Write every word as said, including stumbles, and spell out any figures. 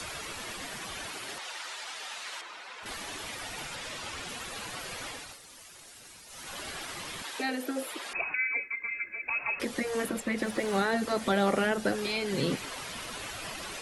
Claro, estos que tengo esas fechas, tengo algo para ahorrar también y